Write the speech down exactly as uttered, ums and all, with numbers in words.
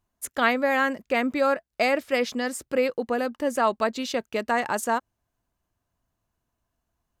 च कांय वेळान कैम्प्योर एयर फ्रेशनर स्प्रे उपलब्ध जावपाची शक्यताय आसा ?